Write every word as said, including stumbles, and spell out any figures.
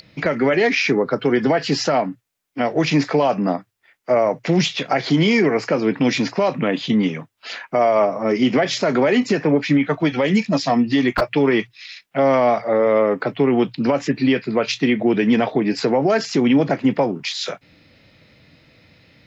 Как говорящего, который два часа очень складно, пусть ахинею рассказывает, но очень складную ахинею, и два часа говорить, это, в общем, никакой двойник, на самом деле, который, который вот двадцать лет и двадцать четыре года не находится во власти, у него так не получится.